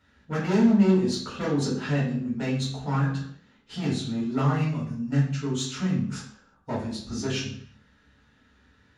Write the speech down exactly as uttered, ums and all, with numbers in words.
When the enemy is close at hand and remains quiet, he is relying on the natural strength of his position.